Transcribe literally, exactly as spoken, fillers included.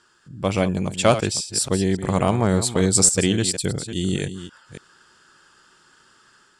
бажання навчатись своєю програмою, своєю застарілістю і